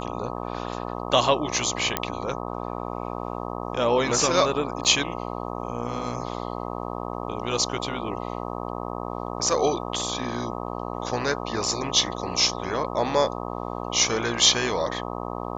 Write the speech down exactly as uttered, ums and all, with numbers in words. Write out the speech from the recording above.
şekilde. Daha ucuz bir şekilde. Ya o insanların mesela, için e, biraz kötü bir durum. Mesela o e, konu hep yazılım için konuşuluyor ama şöyle bir şey var.